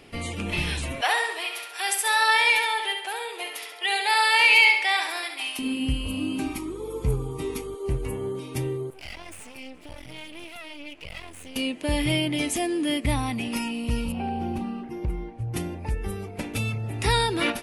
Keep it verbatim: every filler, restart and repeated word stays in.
पहले जिंदगानी